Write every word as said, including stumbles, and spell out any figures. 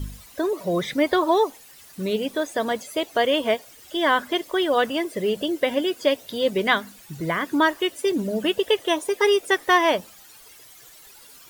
तुम होश में तो हो? मेरी तो समझ से परे है कि आखिर कोई ऑडियंस रेटिंग पहले चेक किए बिना ब्लैक मार्केट से मूवी टिकट कैसे खरीद सकता है?